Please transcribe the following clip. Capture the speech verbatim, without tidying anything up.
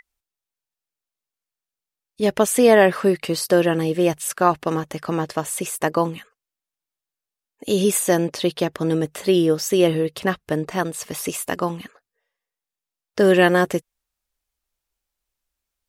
Jag passerar sjukhusdörrarna i vetskap om att det kommer att vara sista gången. I hissen trycker jag på nummer tre och ser hur knappen tänds för sista gången. Dörrarna till